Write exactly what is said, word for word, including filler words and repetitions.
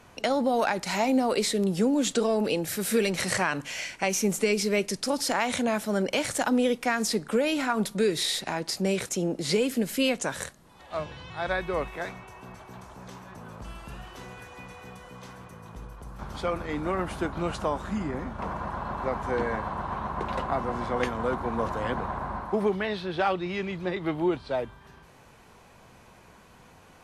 Elbo uit Heino is een jongensdroom in vervulling gegaan. Hij is sinds deze week de trotse eigenaar van een echte Amerikaanse Greyhound-bus uit negentien zevenenveertig. Oh, hij rijdt door, kijk. Zo'n enorm stuk nostalgie, hè? Dat, uh, nou, dat is alleen al leuk om dat te hebben. Hoeveel mensen zouden hier niet mee bevoerd zijn?